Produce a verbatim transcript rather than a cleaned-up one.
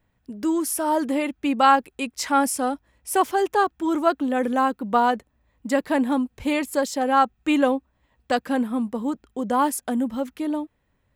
दू साल धरि पीबाक इच्छासँ सफलतापूर्वक लड़लाक बाद जखन हम फेरसँ शराब पीलहुँ तखन हम बहुत उदास अनुभव कयलहुँ।